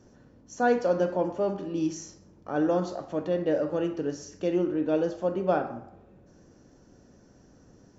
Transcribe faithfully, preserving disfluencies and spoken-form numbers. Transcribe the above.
sites on the confirmed list are launched for tender according to the schedule regardless for demand